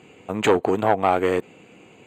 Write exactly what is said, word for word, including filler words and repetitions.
肯做管控下嘅。